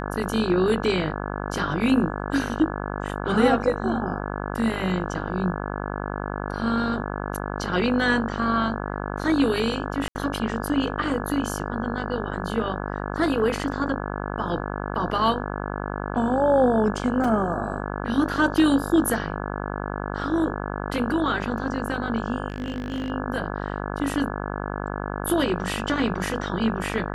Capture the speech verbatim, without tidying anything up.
最近有点假孕，我都要跟你、啊、对假孕。他假孕呢，他他以为就是他平时最爱最喜欢的那个玩具哦，他以为是他的宝宝宝。哦天哪！然后他就护崽，然后整个晚上他就在那里嘤嘤嘤的，就是坐也不是，站也不是，躺也不是，